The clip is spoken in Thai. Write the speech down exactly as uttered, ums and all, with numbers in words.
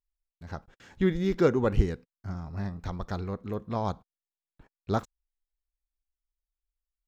นะครับอยู่ดีๆเกิดอุบัติเหตุอ่าแม่งทำประกันรถรถรอดรัก